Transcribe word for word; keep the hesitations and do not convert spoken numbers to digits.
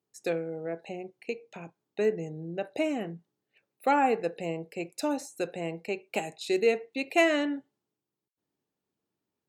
Stir a pancake, pop it in the pan. Fry the pancake, toss the pancake, catch it if you can.